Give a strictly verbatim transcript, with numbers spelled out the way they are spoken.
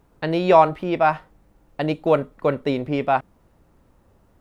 อันนี้ย้อนพี่ปะอันนี้กวนกวนตีนพี่ปะ